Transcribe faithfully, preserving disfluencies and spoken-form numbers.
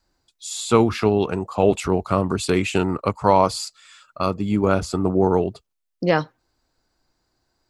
social and cultural conversation across uh, the U S and the world. Yeah.